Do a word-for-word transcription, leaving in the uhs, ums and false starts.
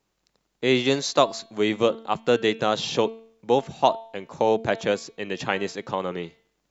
Asian stocks wavered after data showed both hot and cold patches in the Chinese economy